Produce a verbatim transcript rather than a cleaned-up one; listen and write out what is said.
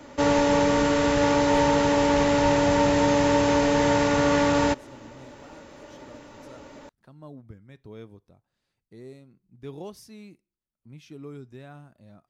כמה הוא באמת אוהב אותה. דה רוסי, מי שלא יודע,